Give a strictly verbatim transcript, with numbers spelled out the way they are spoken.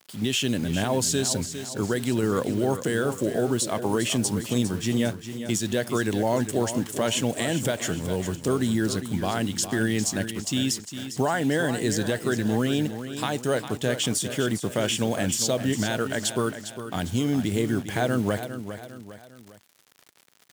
recognition and analysis and irregular warfare for Orbis Operations in McLean, Virginia. He's a decorated law enforcement professional and veteran with over thirty years of combined experience and expertise. Brian Marin is a decorated Marine, high-threat protection security professional, and subject matter expert on human behavior pattern recognition.